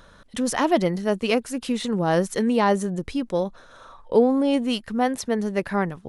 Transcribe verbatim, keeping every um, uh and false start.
It was evident that the execution was, in the eyes of the people, only the commencement of the carnival.